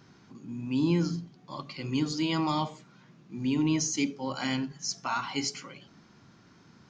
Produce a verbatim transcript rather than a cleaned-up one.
Muse, okay, Museum of Municipal and Spa History.